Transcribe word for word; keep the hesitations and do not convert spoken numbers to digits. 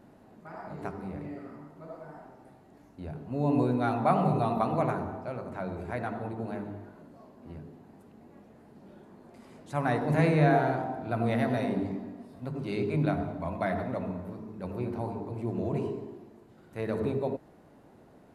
Thật như vậy. Dạ. Mua mười ngàn bán mười ngàn vẫn có làm. Đó là thời hai năm con đi buôn heo. Dạ. Sau này con thấy uh, làm nghề heo này nó cũng dễ kiếm lời, bạn bè cũng đồng động viên thôi, con vua mổ đi. Thì đầu tiên con